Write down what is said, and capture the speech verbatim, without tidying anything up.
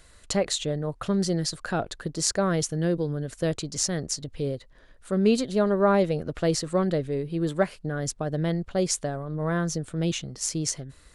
texture nor clumsiness of cut could disguise the nobleman of thirty descents, it appeared, for immediately on arriving at the place of rendezvous he was recognized by the men placed there on Morin's information to seize him.